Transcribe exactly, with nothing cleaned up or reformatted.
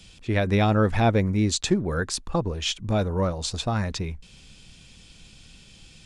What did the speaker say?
She had the honor of having these two works published by the Royal Society.